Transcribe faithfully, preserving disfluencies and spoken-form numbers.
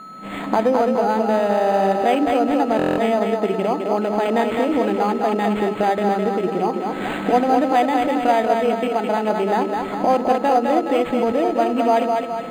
அது வந்து அந்த ட்ரெயின்ஸ் வந்து நம்ம நிறையா வந்து பிரிக்கிறோம். ஒன்று ஃபைனான்சியல், ஒன்று நான் ஃபைனான்சியல் ஃப்ராடுன்னு வந்து பிரிக்கிறோம். ஒன்று வந்து ஃபைனான்சியல் ஃப்ராட் வந்து எப்படி பண்ணுறாங்க அப்படின்னா, ஒருத்தர்கிட்ட வந்து பேசும்போது வங்கி வாடி